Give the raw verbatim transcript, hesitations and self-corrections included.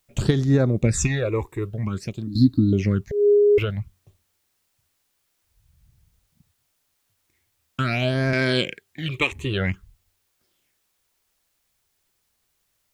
très lié à mon passé, alors que bon, bah, certaines musiques, euh, j'aurais pu jeune. Euh, une partie, ouais.